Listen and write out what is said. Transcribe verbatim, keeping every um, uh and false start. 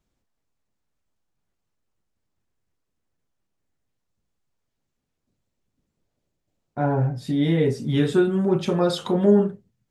Así es, y eso es mucho más común